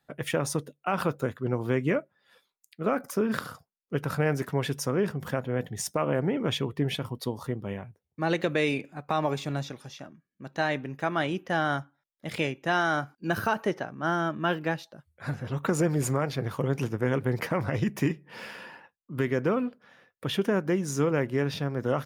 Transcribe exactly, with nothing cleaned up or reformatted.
אפשר לעשות אחלה טרק בנורווגיה, רק צריך לתכנן את זה כמו שצריך, מבחינת באמת מספר הימים והשירותים שאנחנו צורכים ביד. מה לגבי הפעם הראשונה שלך שם? מתי, בין כמה היית, איך היא הייתה, נחתת, מה, מה הרגשת? זה לא כזה מזמן שאני יכול באמת לדבר על בין כמה הייתי, בגדול, פשוט היה די זול להגיע לשם, הדרכתי